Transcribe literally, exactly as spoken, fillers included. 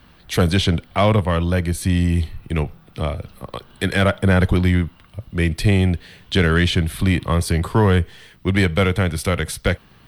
transitioned out of our legacy, you know, uh, inadequately maintained generation fleet on Saint Croix would be a better time to start expect